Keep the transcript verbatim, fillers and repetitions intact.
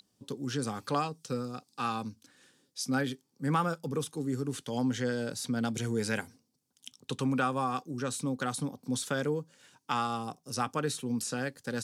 To už je základ a snaž... my máme obrovskou výhodu v tom, že jsme na břehu jezera. To tomu dává úžasnou, krásnou atmosféru a západy slunce, které